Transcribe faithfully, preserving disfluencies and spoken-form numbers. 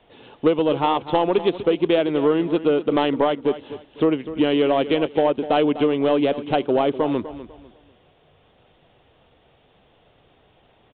level at half-time. What did you speak about in the rooms at the, the main break that sort of, you know, you had identified that they were doing well, you had to take away from them?